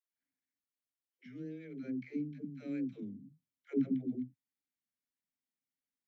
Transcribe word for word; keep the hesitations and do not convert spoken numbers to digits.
Yo de verdad que he intentado de todo, pero tampoco